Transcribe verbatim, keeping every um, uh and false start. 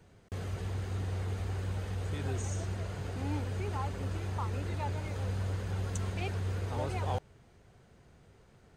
See this? Mm, see that? I was, I